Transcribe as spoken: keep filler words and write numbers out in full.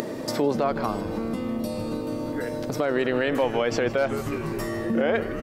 tools dot com. That's my Reading Rainbow voice right there. Right?